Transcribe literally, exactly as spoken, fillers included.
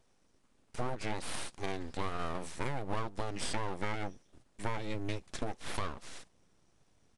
gorgeous and uh, very well done show, very, very unique to itself.